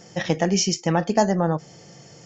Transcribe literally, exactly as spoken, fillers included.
vegetal y sistemática de monocultivos.